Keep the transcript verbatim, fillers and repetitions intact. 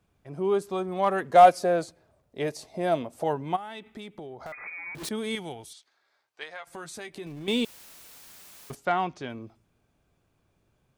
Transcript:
And who is the living water? God says, it's Him. For my people have two evils. They have forsaken me, the fountain